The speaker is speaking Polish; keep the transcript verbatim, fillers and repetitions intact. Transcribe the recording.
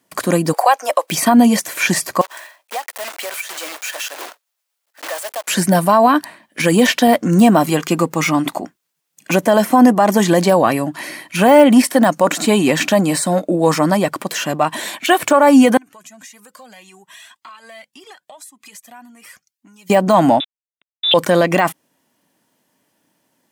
w której dokładnie opisane jest wszystko, jak ten pierwszy dzień przeszedł. Gazeta przyznawała, że jeszcze nie ma wielkiego porządku, że telefony bardzo źle działają, że listy na poczcie jeszcze nie są ułożone jak potrzeba, że wczoraj jeden pociąg się wykoleił, ale ile osób jest rannych nie wiadomo. Po telegrafii